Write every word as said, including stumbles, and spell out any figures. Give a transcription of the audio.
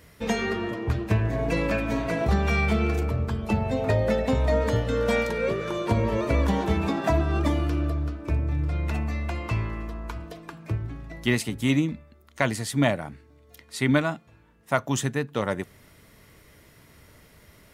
Κυρίες και κύριοι, καλή σας ημέρα. Σήμερα θα ακούσετε το ραδιοφωνικό